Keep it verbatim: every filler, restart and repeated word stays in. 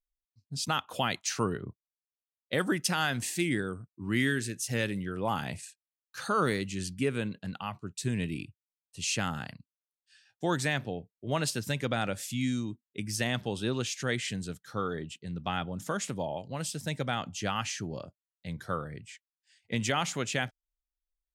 It's not quite true. Every time fear rears its head in your life, courage is given an opportunity to shine. For example, I want us to think about a few examples, illustrations of courage in the Bible. And first of all, I want us to think about Joshua and courage. In Joshua chapter